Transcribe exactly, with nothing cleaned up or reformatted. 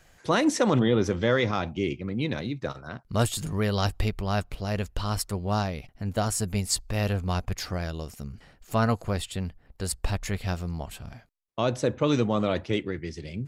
Playing someone real is a very hard gig. I mean, you know, you've done that. Most of the real-life people I've played have passed away, and thus have been spared of my portrayal of them. Final question, does Patrick have a motto? I'd say probably the one that I keep revisiting.